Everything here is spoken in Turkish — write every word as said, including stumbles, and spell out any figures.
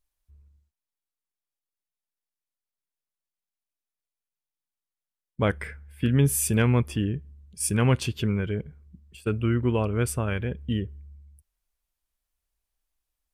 Bak, filmin sinematiği, sinema çekimleri, işte duygular vesaire iyi.